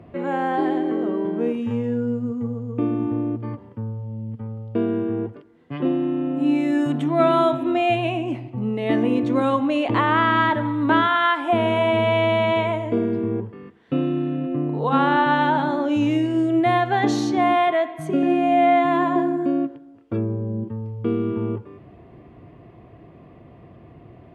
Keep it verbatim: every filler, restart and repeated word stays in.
over you. You drove me, nearly drove me out of my head, while you never shed a tear.